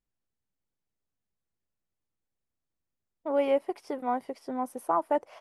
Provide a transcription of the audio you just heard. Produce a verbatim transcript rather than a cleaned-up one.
Oui, effectivement, effectivement, c'est ça en fait.